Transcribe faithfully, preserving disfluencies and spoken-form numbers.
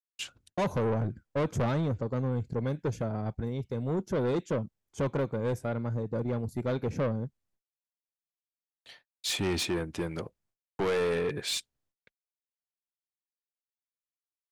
Ojo igual, ocho años tocando un instrumento, ya aprendiste mucho. De hecho, yo creo que debes saber más de teoría musical que yo, ¿eh? Sí, sí, entiendo. Pues